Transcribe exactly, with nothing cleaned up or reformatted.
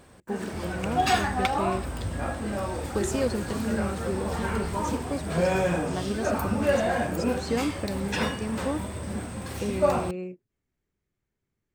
público, ¿no? Ya que, pues sí, o sea, en términos biológicos básicos, pues la vida se forma desde la concepción, pero al mismo tiempo, eh,